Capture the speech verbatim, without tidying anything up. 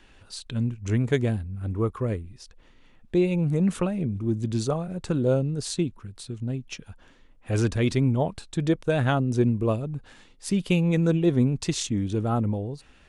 and drink again, and were crazed, being inflamed with the desire to learn the secrets of nature, hesitating not to dip their hands in blood, seeking in the living tissues of animals,